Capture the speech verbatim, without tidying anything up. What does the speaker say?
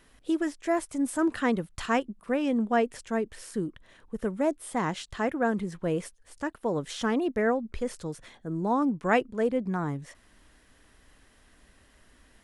He was dressed in some kind of tight gray and white striped suit, with a red sash tied around his waist, stuck full of shiny-barreled pistols and long, bright-bladed knives.